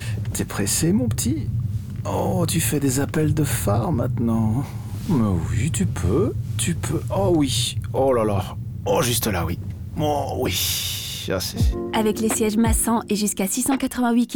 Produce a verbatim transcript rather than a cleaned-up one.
T'es pressé, mon petit? Oh, tu fais des appels de phare maintenant? Mais oui, tu peux, tu peux. Oh oui, oh là là, oh juste là, oui. Oh oui, ah, c'est... Avec les sièges massants et jusqu'à six cent quatre-vingt-huit